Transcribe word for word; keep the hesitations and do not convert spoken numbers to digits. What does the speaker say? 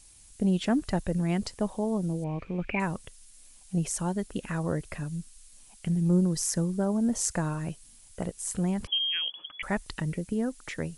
Then he jumped up and ran to the hole in the wall to look out, and he saw that the hour had come, and the moon was so low in the sky that it slanted and crept under the oak tree.